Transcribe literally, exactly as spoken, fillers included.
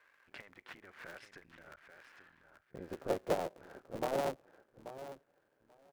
came to Keto Fest, and uh, he's a great guy. Am I on? Am I on?